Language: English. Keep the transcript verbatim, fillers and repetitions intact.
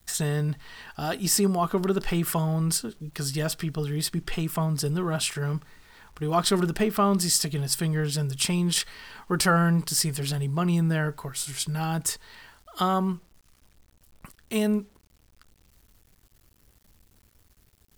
in. Uh, you see him walk over to the payphones because, yes, people, there used to be payphones in the restroom. But he walks over to the payphones. He's sticking his fingers in the change return to see if there's any money in there. Of course, there's not. Um, and